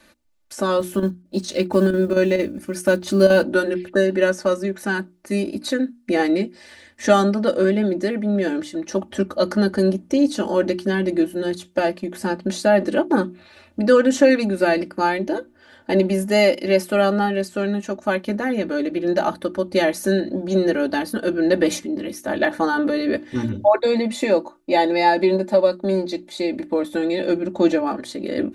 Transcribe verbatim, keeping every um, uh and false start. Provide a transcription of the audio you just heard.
Sağ olsun iç ekonomi böyle fırsatçılığa dönüp de biraz fazla yükselttiği için yani şu anda da öyle midir bilmiyorum. Şimdi çok Türk akın akın gittiği için oradakiler de gözünü açıp belki yükseltmişlerdir ama bir de orada şöyle bir güzellik vardı. Hani bizde restorandan restorana çok fark eder ya böyle birinde ahtapot yersin bin lira ödersin öbüründe beş bin lira isterler falan böyle bir. Hı hı. Orada öyle bir şey yok. Yani veya birinde tabak minicik bir şey bir porsiyon gelir öbürü kocaman bir şey gelir.